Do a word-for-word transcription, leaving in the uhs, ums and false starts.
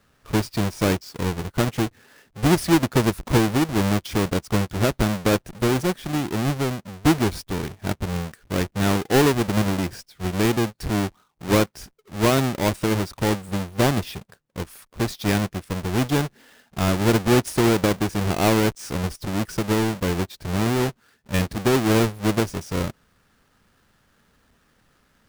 Christian sites all over the country. This year, because of COVID, we're not sure that's going to happen, but there is actually an even bigger story happening right now all over the Middle East related to what one author has called the vanishing of Christianity from the region. Uh, we had a great story about this in Haaretz almost two weeks ago by Rich Tenorio, and today we have with us as a